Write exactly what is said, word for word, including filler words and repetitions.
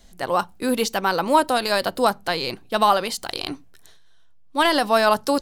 yhdistämällä muotoilijoita tuottajiin ja valmistajiin. Monelle voi olla tuttu